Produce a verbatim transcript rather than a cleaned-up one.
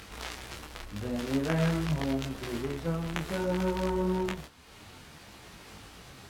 Then he ran home to his own town.